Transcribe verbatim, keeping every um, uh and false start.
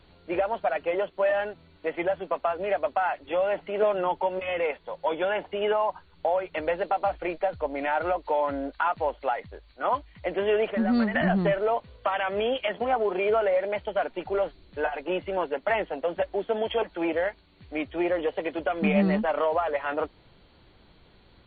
digamos, para que ellos puedan decirle a sus papás, mira papá, yo decido no comer esto, o yo decido hoy, en vez de papas fritas, combinarlo con apple slices, ¿no? Entonces yo dije, uh-huh, la manera uh-huh. de hacerlo, para mí es muy aburrido leerme estos artículos larguísimos de prensa, entonces uso mucho el Twitter, mi Twitter, yo sé que tú también, uh-huh. es arroba Alejandro